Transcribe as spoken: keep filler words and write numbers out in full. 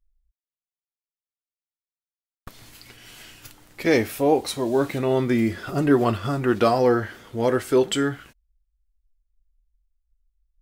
Okay folks, we're working on the under one hundred dollar water filter.